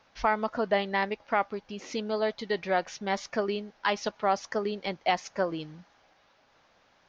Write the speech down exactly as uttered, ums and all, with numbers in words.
Pharmacodynamic properties similar to the drugs mescaline, isoproscaline, and escaline.